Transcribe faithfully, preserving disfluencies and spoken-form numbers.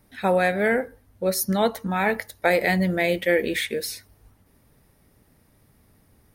However, was not marked by any major issues.